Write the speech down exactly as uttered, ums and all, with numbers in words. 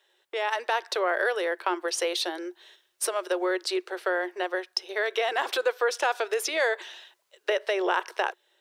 Yeah, and back to our earlier conversation, some of the words you'd prefer never to hear again after the first half of this year, that they lack that